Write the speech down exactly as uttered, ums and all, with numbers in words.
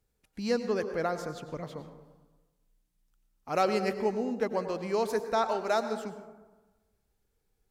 tiendo de esperanza en su corazón. Ahora bien, es común que cuando Dios está obrando en su